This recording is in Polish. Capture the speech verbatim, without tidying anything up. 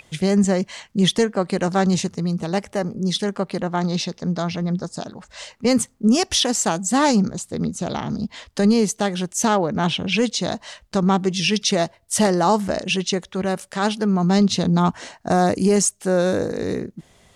więcej niż tylko kierowanie się tym intelektem, niż tylko kierowanie się tym dążeniem do celów. Więc nie przesadzajmy z tymi celami. To nie jest tak, że całe nasze życie to ma być życie celowe, życie, które w każdym momencie no, jest